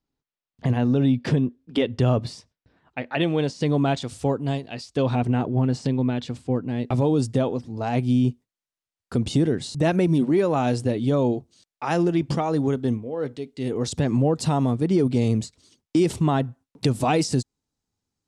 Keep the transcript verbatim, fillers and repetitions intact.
and I literally couldn't get dubs. I, I didn't win a single match of Fortnite. I still have not won a single match of Fortnite. I've always dealt with laggy computers. That made me realize that, yo, I literally probably would have been more addicted or spent more time on video games if my devices